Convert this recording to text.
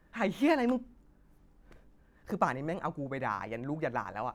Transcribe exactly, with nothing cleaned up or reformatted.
หายเหี้ยอะไรมึงคือป่านนี้แม่งเอากูไปด่ายันลูกยันหลานแล้วอะ